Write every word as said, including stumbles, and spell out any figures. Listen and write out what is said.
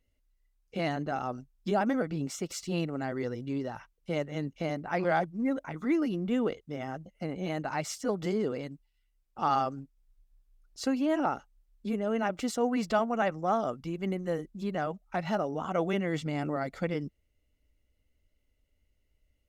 And, um, you know, I remember being sixteen when I really knew that. And, and, and I, I really, I really knew it, man. And, and I still do. And, um, so yeah, you know, and I've just always done what I've loved, even in the, you know, I've had a lot of winters, man, where I couldn't,